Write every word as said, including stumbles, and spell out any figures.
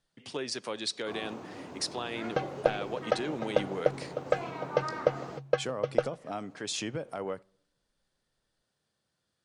Please, if I just go down, explain uh, what you do and where you work. Sure, I'll kick off. I'm Chris Schubert. I work